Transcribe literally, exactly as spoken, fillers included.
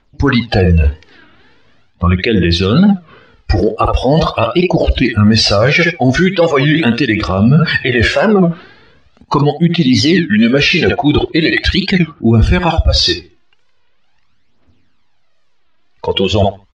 polytène, dans lequel les zones pourront apprendre à écourter un message en vue d'envoyer un télégramme, et les femmes comment utiliser une machine à coudre électrique ou un fer à repasser. Quant aux hommes,